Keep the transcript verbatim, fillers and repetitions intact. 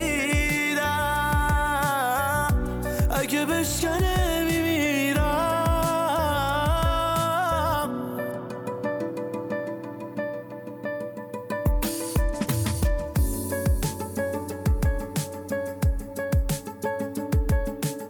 اگه بشکنه میمیرم.